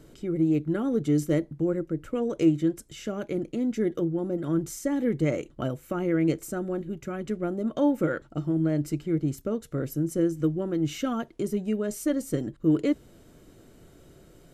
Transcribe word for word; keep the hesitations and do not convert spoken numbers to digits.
Security acknowledges that Border Patrol agents shot and injured a woman on Saturday while firing at someone who tried to run them over. A Homeland Security spokesperson says the woman shot is a U S citizen who is